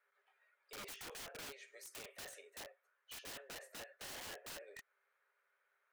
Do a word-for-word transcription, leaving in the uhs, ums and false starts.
És jobbra is büszkén feszített, s nem vesztette el belőle.